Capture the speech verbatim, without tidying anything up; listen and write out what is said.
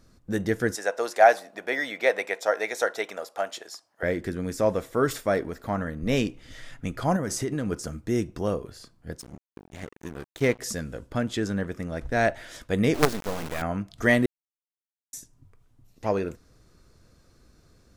the difference is that those guys, the bigger you get, they get start they can start taking those punches, right? Because when we saw the first fight with Conor and Nate, I mean, Conor was hitting him with some big blows, right? Some, the kicks and the punches and everything like that. But Nate wasn't going down. Granted, probably the